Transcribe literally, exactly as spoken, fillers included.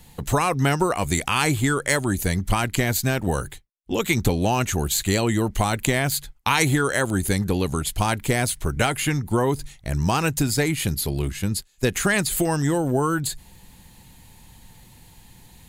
a proud member of the I Hear Everything Podcast Network. Looking to launch or scale your podcast? I Hear Everything delivers podcast production, growth, and monetization solutions that transform your words